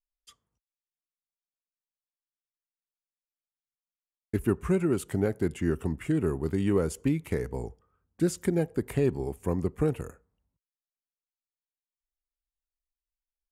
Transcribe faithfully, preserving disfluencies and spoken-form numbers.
If your printer is connected to your computer with a U S B cable, disconnect the cable from the printer.